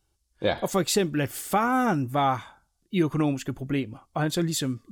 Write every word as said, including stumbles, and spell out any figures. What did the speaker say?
Ja. Og for eksempel, at faren var i økonomiske problemer, og han så ligesom